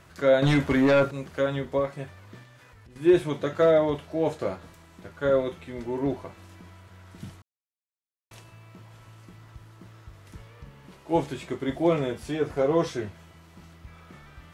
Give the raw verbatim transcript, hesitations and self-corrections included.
тканью приятно, тканью пахнет. Здесь вот такая вот кофта, такая вот кенгуруха. Кофточка прикольная, цвет хороший.